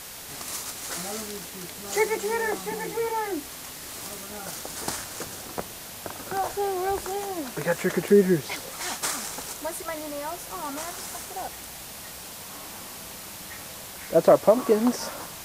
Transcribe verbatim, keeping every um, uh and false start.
Trick-or-treaters! Trick-or-treaters! Real soon, real soon! We got trick-or-treaters! Want to see my new nails? Oh man, I just fucked it up. That's our pumpkins.